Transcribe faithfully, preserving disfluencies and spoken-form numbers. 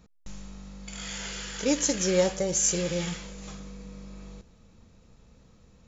тридцать девятая серия.